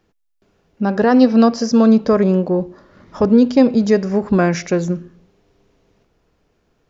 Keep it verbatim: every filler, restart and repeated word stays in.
Nagranie w nocy z monitoringu. Chodnikiem idzie dwóch mężczyzn.